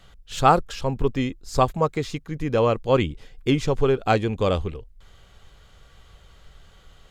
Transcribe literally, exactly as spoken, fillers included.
SAARC সম্প্রতি সাফমাকে স্বীকৃতি দেওয়ার পরই এই সফরের আয়োজন করা হলো